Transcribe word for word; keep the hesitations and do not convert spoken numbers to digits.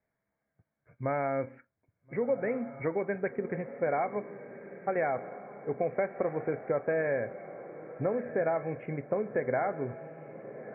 Mas jogou bem, jogou dentro daquilo que a gente esperava. Aliás, eu confesso para vocês que eu até não esperava um time tão integrado.